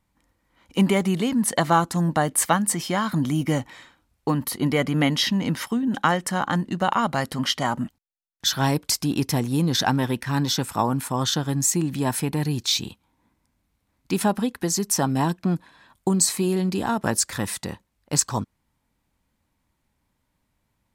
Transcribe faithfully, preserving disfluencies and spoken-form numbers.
in der die Lebenserwartung bei zwanzig Jahren liege und in der die Menschen im frühen Alter an Überarbeitung sterben, schreibt die italienisch-amerikanische Frauenforscherin Silvia Federici. Die Fabrikbesitzer merken, uns fehlen die Arbeitskräfte. Es kommt